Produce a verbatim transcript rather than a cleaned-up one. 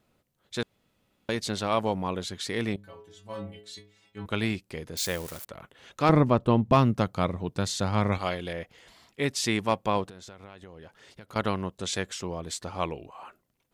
Se saa itsensä avomalliseksi elinkautisvangiksi, jonka liikkeitä seurataan. Karvaton pantakarhu tässä harhailee, etsii vapautensa rajoja ja kadonnutta seksuaalista haluaan.